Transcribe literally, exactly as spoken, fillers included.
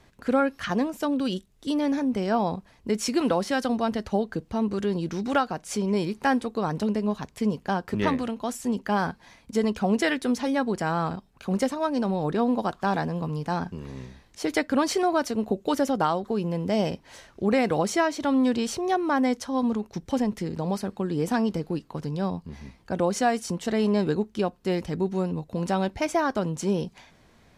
그럴 가능성도 있기는 한데요. 근데 지금 러시아 정부한테 더 급한 불은 이 루블화 가치는 일단 조금 안정된 것 같으니까 급한 네. 불은 껐으니까 이제는 경제를 좀 살려보자. 경제 상황이 너무 어려운 것 같다라는 겁니다. 음. 실제 그런 신호가 지금 곳곳에서 나오고 있는데 올해 러시아 실업률이 십 년 만에 처음으로 구 퍼센트 넘어설 걸로 예상이 되고 있거든요. 그러니까 러시아에 진출해 있는 외국 기업들 대부분 뭐 공장을 폐쇄하든지